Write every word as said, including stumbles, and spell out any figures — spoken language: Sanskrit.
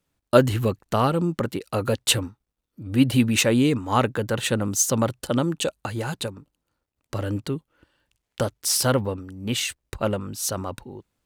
अधिवक्तारं प्रति अगच्छं, विधिविषये मार्गदर्शनं समर्थनं च अयाचं, परन्तु तत्सर्वं निष्फलं समभूत्।